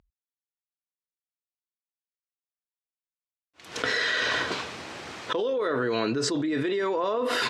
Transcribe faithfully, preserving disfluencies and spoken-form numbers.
Hello everyone, this will be a video of